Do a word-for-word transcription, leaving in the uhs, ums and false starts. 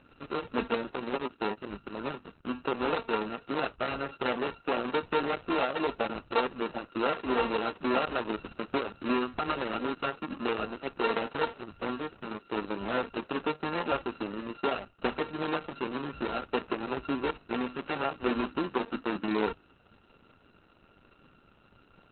Entonces me pueden poner ustedes en este momento. Y tomé lo pueden activar para mostrarles cuándo se le activar, lo van a poder desactivar y volver a activar las veces que quieran. Y de esta manera muy fácil lo vamos a poder hacer entonces en nuestro ordenador. El truco tiene la sesión iniciada. Ya que tiene la sesión iniciada, ¿por qué no me sigues en este canal de YouTube de Super Video?